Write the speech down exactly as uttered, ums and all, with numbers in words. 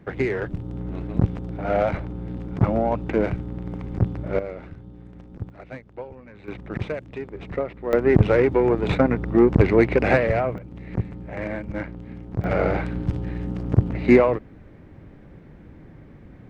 here. Mm-hmm. uh, I want to, uh, I think Bolin is as perceptive, as trustworthy, as able with the Senate group as we could have, and, and uh, he ought to